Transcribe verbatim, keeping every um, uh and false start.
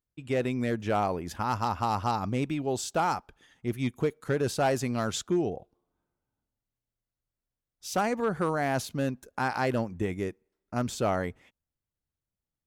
getting their jollies. Ha, ha, ha, ha. Maybe we'll stop if you quit criticizing our school. Cyber harassment, I, I don't dig it. I'm sorry.